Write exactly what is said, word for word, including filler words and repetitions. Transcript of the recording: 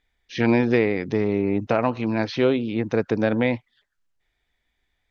opciones de, de entrar a un gimnasio y entretenerme